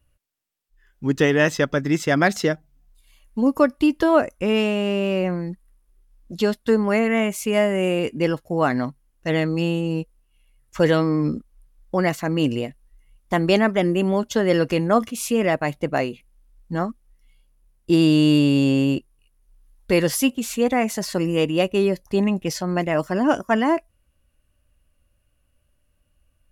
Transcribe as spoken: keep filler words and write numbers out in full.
Muchas gracias, Patricia. Marcia. Muy cortito, eh, yo estoy muy agradecida de, de los cubanos. Para mí fueron una familia. También aprendí mucho de lo que no quisiera para este país, ¿no? Y, pero sí quisiera esa solidaridad que ellos tienen, que son maravillosas. Ojalá, ojalá